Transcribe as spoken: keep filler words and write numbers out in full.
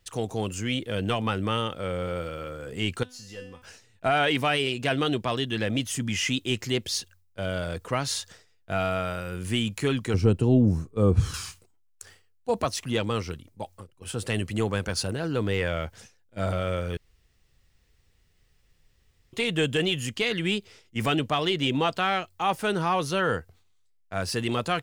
ce qu'on conduit euh, normalement euh, et quotidiennement. Euh, il va également nous parler de la Mitsubishi Eclipse euh, Cross, euh, véhicule que je trouve euh, pas particulièrement joli. Bon, en tout cas, ça, c'est une opinion bien personnelle, là, mais... Euh, euh, de Denis Duquet, lui, il va nous parler des moteurs Offenhauser. Euh, c'est des moteurs